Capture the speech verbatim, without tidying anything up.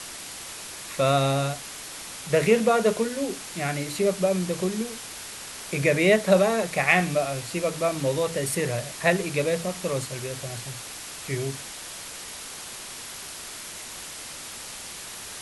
ف ده غير بقى ده كله، يعني سيبك بقى من ده كله، ايجابياتها بقى كعام بقى، سيبك بقى من موضوع تأثيرها، هل ايجابياتها اكتر ولا سلبياتها مثلا؟ شوف.